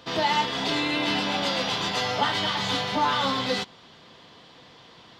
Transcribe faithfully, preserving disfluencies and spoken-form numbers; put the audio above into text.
That you, I'm not your promise.